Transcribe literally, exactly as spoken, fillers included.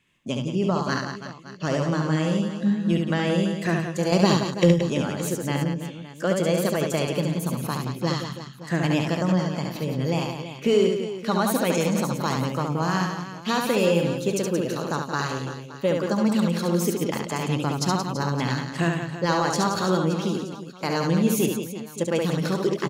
อย่างที่พี่บอกอ่ะถอยออกมาไหมหยุดไหมจะได้แบบเอออย่างน้อยที่สุดนั้นก็จะได้สบายใจด้วยกันทั้งสองฝ่ายหรือเปล่าอันนี้ก็ต้องแล้วแต่เฟรมนั่นแหละคือคำว่าสบายใจทั้งสองฝ่ายหมายความว่าถ้าเฟรมคิดจะคุยกับเขาต่อไปเฟรมก็ต้องไม่ทำให้เขารู้สึกอึดอัดใจในความชอบของเรานะเราอ่ะชอบเขาเราไม่ผิดแต่เราไม่มีสิทธิ์จะไปทำให้เขาอึดอัด